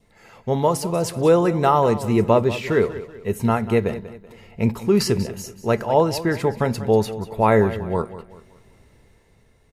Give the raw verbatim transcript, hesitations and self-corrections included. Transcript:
While most of us will acknowledge the above is true, it's not given. Inclusiveness, like all the spiritual principles, requires work.